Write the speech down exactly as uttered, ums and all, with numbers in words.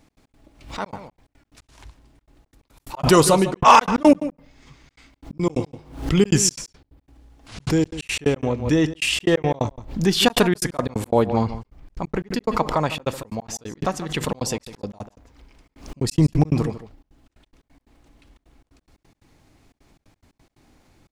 Hammer. Adios, amigo. Ah, nu! Nu, please. De ce, mă? De ce, mă? De ce a trebuit să cad în void, mă? Am pregătit o capcană așa de frumoasă. Uitați-vă ce frumos a explodat. Mă simt mândru.